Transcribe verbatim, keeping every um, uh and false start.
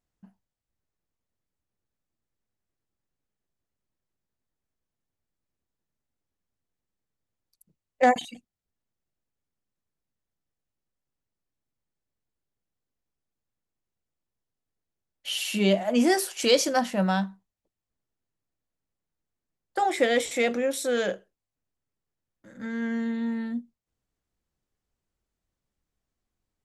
但是学，你是学习的学吗？洞穴的穴不就是嗯